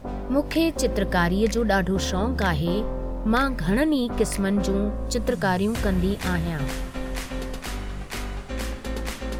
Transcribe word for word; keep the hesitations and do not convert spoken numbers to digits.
मूंखे चित्रकारीअ जो ॾाढो शौंक़ु आहे। मां घणनि ई क़िस्मनि जूं चित्रकारियूं कंदी आहियां।